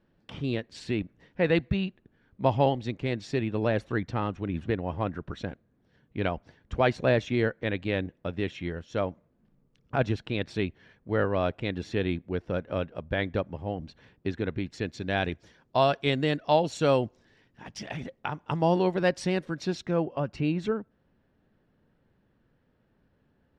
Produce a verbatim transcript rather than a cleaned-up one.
can't see. Hey, they beat Mahomes in Kansas City the last three times when he's been one hundred percent. You know, twice last year and again uh, this year. So I just can't see where uh, Kansas City with a, a, a banged-up Mahomes is going to beat Cincinnati. Uh, and then also, I, I, I'm all over that San Francisco uh, teaser.